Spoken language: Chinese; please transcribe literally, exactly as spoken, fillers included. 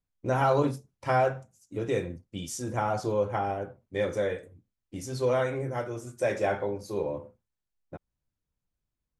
那他会他有点鄙视他，说他没有在鄙视说他，因为他都是在家工作，